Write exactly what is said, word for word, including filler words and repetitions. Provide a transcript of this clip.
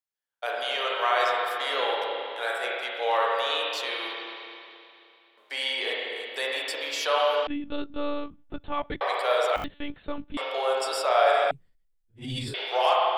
a new and rising field, and I think people are need to be, they need to be shown the the the, the topic, because I think some people in society, these rotten